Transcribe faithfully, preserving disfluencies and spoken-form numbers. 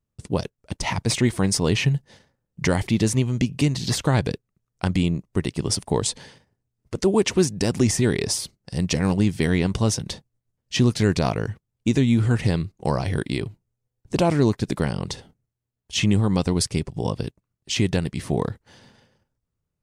With what, a tapestry for insulation? Drafty doesn't even begin to describe it. I'm being ridiculous, of course. But the witch was deadly serious, and generally very unpleasant. She looked at her daughter. Either you hurt him, or I hurt you. The daughter looked at the ground. She knew her mother was capable of it. She had done it before.